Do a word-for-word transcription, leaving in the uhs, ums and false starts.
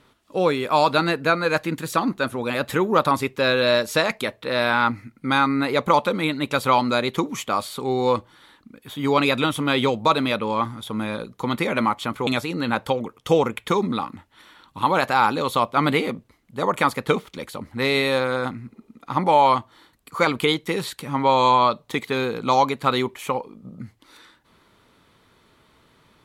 Oj, ja den är, den är rätt intressant den frågan. Jag tror att han sitter eh, säkert. Eh, men jag pratade med Niklas Rahm där i torsdags och Johan Edlund som jag jobbade med då, som jag kommenterade matchen, frågades in i den här tor- torktumlan. Och han var rätt ärlig och sa att ja, men det, det har varit ganska tufft liksom. Det, han var självkritisk, han var, tyckte laget hade gjort så...